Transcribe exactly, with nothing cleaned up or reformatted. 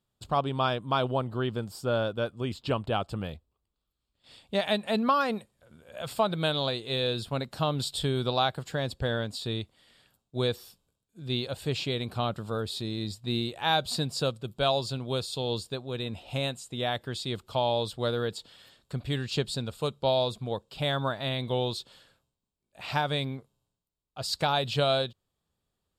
It's probably my my one grievance uh, that at least jumped out to me. Yeah, and, and mine fundamentally is when it comes to the lack of transparency with the officiating controversies, the absence of the bells and whistles that would enhance the accuracy of calls, whether it's computer chips in the footballs, more camera angles, having a sky judge